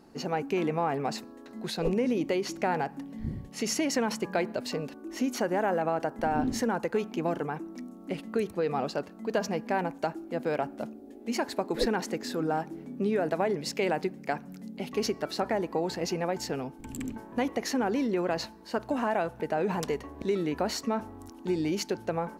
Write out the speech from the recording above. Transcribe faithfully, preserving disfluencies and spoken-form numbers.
sa maid keeli maailmas, kus on neliteist käänet, siis see sõnastik aitab sind. Siit saad järele vaadata sõnade kõiki vorme ehk kõik võimalused, kuidas neid käänata ja pöörata. Lisaks pakub sõnastik sulle nii-öelda valmis keeletükke ehk esitab sageli koos esinevaid sõnu. Näiteks sõna lill juures saad kohe ära õppida ühendid lilli kastma, lilli istutama